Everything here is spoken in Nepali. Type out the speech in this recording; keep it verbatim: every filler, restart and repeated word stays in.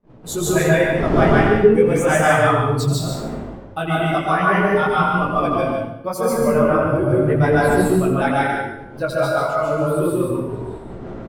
सुसुलाई तपाईँ व्यवसायमा हुनुहुन्छ अनि तपाईँले आफ्नो उत्पादन कसरी बढाउन भन्ने बारेमा सोच्नु भन्दा जस्ता